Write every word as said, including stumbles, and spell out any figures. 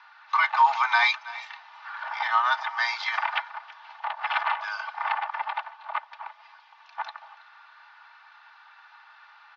quick overnight, you know, nothing major. And, uh,